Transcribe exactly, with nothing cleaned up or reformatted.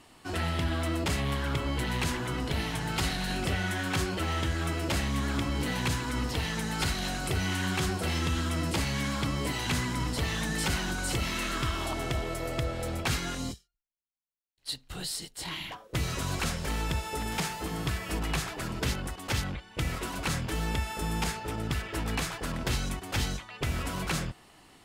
To Pussy Town.